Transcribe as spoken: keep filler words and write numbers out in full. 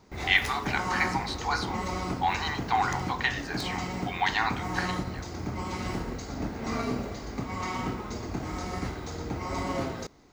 évoquent la présence d'oiseaux en imitant leur vocalisation au moyen de trilles.